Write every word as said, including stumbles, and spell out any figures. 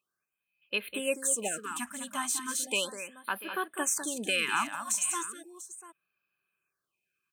エフティーエックス は顧客に対しまして、預かった資金で暗号資産